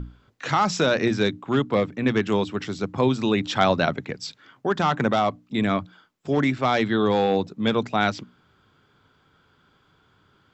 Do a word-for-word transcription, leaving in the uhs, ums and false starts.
CASA is a group of individuals which are supposedly child advocates. We're talking about, you know, forty-five-year-old middle-class